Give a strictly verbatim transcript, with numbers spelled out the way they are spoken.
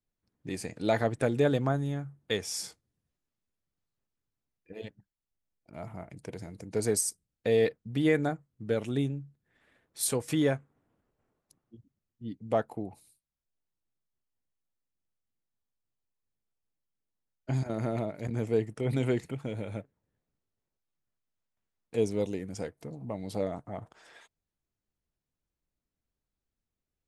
Dice, la capital de Alemania es... eh, ajá, interesante. Entonces, eh, Viena, Berlín, Sofía y Bakú. Ajá, en efecto, en efecto. Es Berlín, exacto. Vamos a, a-